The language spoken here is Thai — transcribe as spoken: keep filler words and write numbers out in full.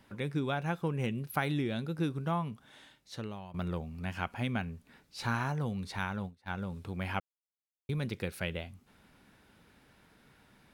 ก็คือว่าถ้าคุณเห็นไฟเหลืองก็คือคุณต้องชะลอมันลงนะครับให้มันช้าลงช้าลงช้าลงถูกไหมครับที่มันจะเกิดไฟแดง